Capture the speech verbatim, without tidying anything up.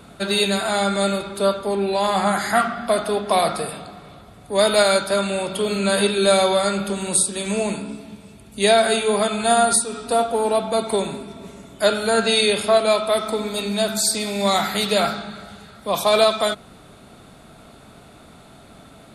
الذين آمنوا اتقوا الله حق تقاته ولا تموتن إلا وأنتم مسلمون يا أيها الناس اتقوا ربكم الذي خلقكم من نفس واحدة وخلق